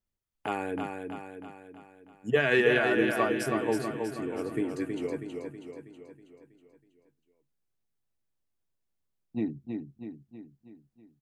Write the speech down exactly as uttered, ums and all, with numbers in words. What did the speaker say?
And, and, and, and yeah, yeah, yeah. And it was like, it's like, obviously, obviously, you know, I think he did the job. Mm, mm, mm, mm, mm, mm.